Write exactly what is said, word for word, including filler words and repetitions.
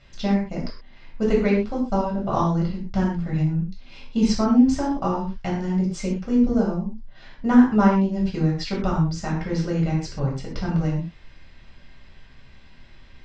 jacket. With a grateful thought of all it had done for him, he swung himself off and landed safely below, not minding a few extra bumps after his late exploits at tumbling.